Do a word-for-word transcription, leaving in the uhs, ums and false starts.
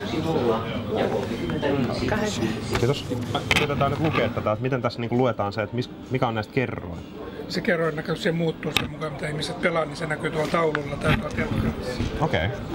Kiitos. Yritetään nyt lukea tätä, että miten tässä niinku luetaan se, että mikä on näistä kerroin. Se kerroin näköisesti muuttuu sen mukaan, mitä ihmiset pelaa, niin se näkyy tuolla taululla tai tuolla telkkarissa. Okei. Okay.